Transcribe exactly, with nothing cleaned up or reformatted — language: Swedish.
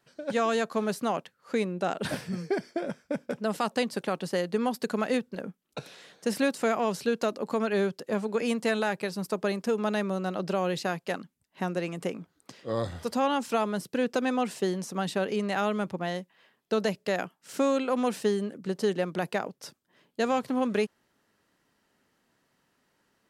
Ja, jag kommer snart. Skyndar. Mm. De fattar inte såklart och säger, du måste komma ut nu. Till slut får jag avslutat och kommer ut. Jag får gå in till en läkare som stoppar in tummarna i munnen och drar i käken. Händer ingenting. Uh. Då tar han fram en spruta med morfin som han kör in i armen på mig. Då däckar jag. Full och morfin blir tydligen blackout. Jag vaknar på en brick.